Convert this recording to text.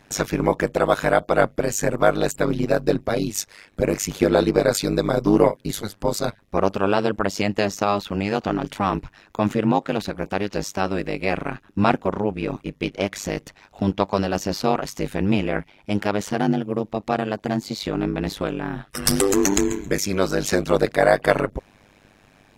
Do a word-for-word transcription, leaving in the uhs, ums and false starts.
Se afirmó que trabajará para preservar la estabilidad del país, pero exigió la liberación de Maduro y su esposa. Por otro lado, el presidente de Estados Unidos, Donald Trump, confirmó que los secretarios de Estado y de Guerra, Marco Rubio y Pete Hegseth, junto con el asesor Stephen Miller, encabezarán el grupo para la transición en Venezuela. Vecinos del centro de Caracas reportaron